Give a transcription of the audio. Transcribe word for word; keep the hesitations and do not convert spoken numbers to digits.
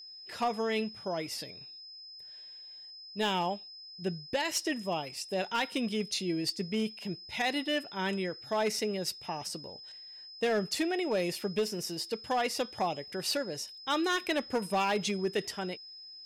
covering pricing. Now, the best advice that I can give to you is to be competitive on your pricing as possible. There are too many ways for businesses to price a product or service. I'm not going to provide you with a ton of